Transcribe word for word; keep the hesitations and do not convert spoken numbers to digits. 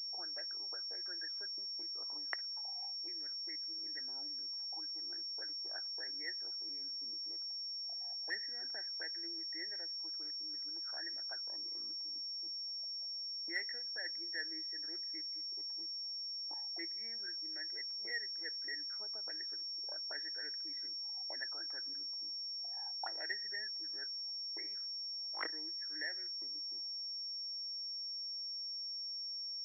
conduct oversight on the shocking state of risk in Ward thirteen in the Mangaung Metropolitan Municipality after years of A N C neglect. Residents are struggling with dangerous potholes in Medimukane, Makatsane and Medini Street. Vehicles are being damaged and road safety is at risk. The D A will demand a clear repair plan, proper budget allocation and accountability. Our residents deserve safe roads, reliable services.